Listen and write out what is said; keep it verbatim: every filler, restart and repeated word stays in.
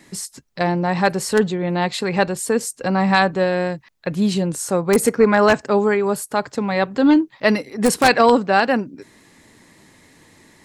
and I had a surgery, and I actually had a cyst, and I had uh, adhesions. So basically my left ovary was stuck to my abdomen. And despite all of that, and